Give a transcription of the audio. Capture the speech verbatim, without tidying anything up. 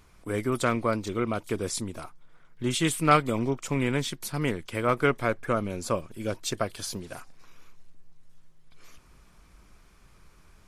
외교장관직을 맡게 됐습니다. 리시 수낙 영국 총리는 십삼 일 개각을 발표하면서 이같이 밝혔습니다.